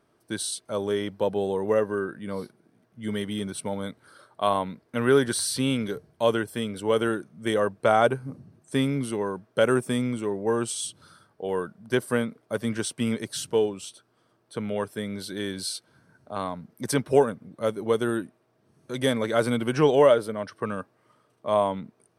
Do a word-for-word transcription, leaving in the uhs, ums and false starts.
this L A bubble or wherever, you know, you may be in this moment, um, and really just seeing other things, whether they are bad things or better things or worse or different. I think just being exposed to more things is, um, it's important, whether, again, like as an individual or as an entrepreneur. Um,